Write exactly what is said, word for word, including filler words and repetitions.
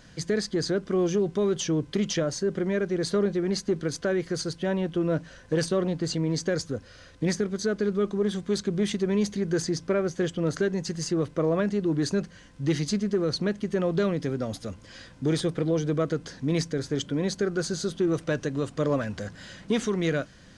Министерският съвет продължил повече от три часа. Премиерът и ресорните министри представиха състоянието на ресорните си министерства. Министър-председателят Бойко Борисов поиска бившите министри да се изправят срещу наследниците си в парламента и да обяснят дефицитите в сметките на отделните ведомства. Борисов предложи дебатът министър срещу министър да се състои в петък в парламента. Информира